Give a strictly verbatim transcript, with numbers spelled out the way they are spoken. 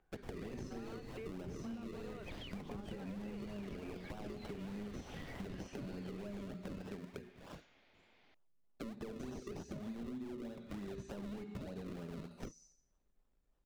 pertenece, la sigue, confía en ella, le repara quién es, ya está llegando a la gente. Entonces está muy dura y está muy paranoica.